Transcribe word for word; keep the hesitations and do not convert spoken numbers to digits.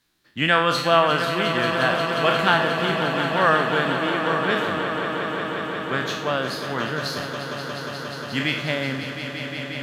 You know as well as we do that what kind of people we were when we were with you, which was for your sake. You became